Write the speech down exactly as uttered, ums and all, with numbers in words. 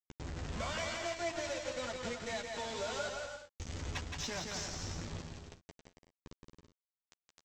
Not even a minute if they're gonna pick that fool up. Shucks.